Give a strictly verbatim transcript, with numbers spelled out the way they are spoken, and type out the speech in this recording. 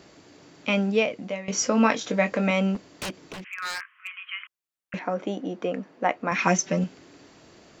and yet there is so much to recommend it if you are religious with healthy eating like my husband.